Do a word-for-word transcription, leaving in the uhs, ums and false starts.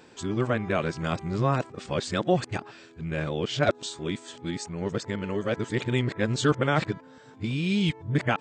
Zulurvang is not in the lot, the five sample, yeah, and now, shaps, leaf, least, norvus, game, and over at the fickling, and serpent, he,